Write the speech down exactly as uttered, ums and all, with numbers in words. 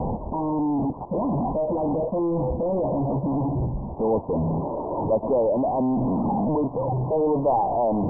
Um, yeah, that's like the free area of the Awesome. That's great. And, and with all of that, um,